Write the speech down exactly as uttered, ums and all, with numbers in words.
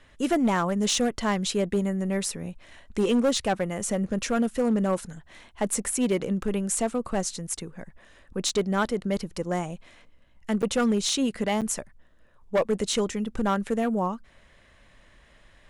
Even now, in the short time she had been in the nursery, the English governess and Matrona Filimonovna had succeeded in putting several questions to her, which did not admit of delay, and which only she could answer. What were the children to put on for their walk?